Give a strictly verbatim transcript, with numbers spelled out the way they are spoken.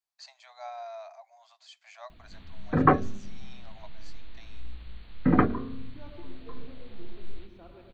assim, de jogar alguns outros tipos de jogos, por exemplo, um F P S zinho, alguma coisa assim, tem...